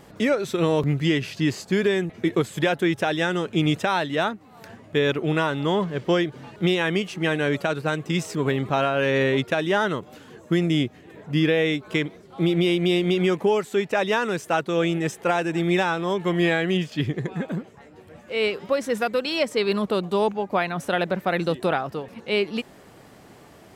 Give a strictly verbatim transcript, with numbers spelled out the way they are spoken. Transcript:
Io sono un PhD student, ho studiato italiano in Italia per un anno e poi i miei amici mi hanno aiutato tantissimo per imparare italiano, quindi direi che il mio, mio, mio corso italiano è stato in strada di Milano con i miei amici. E poi sei stato lì e sei venuto dopo qua in Australia per fare il dottorato. E lì